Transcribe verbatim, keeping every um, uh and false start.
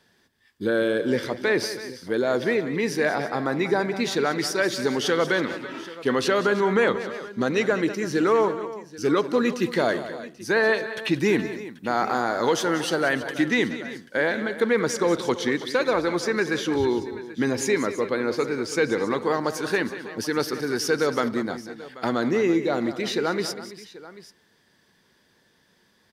לחפש ולהבין מי זה המנהיג האמיתי של עם ישראל, שזה משה רבנו. כי משה רבנו אומר, מנהיג אמיתי זה לא, זה לא פוליטיקאי, זה פקידים. ראש הממשלה הם פקידים, הם מקבלים משכורת חודשית, בסדר, אז הם עושים איזשהו, מנסים על כל פנים לעשות איזה סדר, הם לא כל כך מצליחים, מנסים לעשות איזה סדר במדינה. המנהיג האמיתי של עם ישראל,